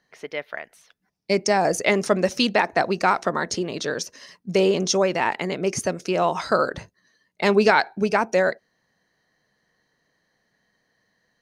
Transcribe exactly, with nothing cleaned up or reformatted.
makes a difference. It does. And from the feedback that we got from our teenagers, they enjoy that and it makes them feel heard. And we got, we got their